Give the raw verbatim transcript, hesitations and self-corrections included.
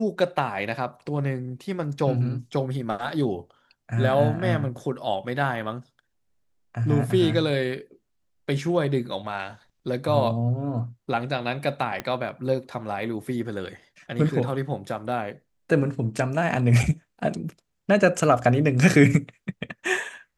ลูกกระต่ายนะครับตัวหนึ่งที่มันจมอือฮึจมหิมะอยู่อ่าแล้วอ่าอ่าแม่มันขุดออกไม่ได้มั้งอ่าลูฮะอ่าฮะฟี่ก็เลยไปช่วยดึงออกมาแล้วก็อ๋อหลังจากนั้นกระต่ายก็แบบเลิกทำร้ายลูฟี่ไปเลยอันเหมือนผม นี้คือเท่าที่ผมจำได้แต่เหมือนผมจำได้อันหนึ่งอันน่าจะสลับกันนิดหนึ่งก็คือ